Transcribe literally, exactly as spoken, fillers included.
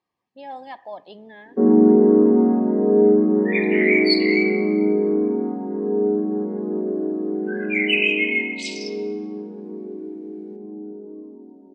พี่เอิงอย่าโกรธอิงนะ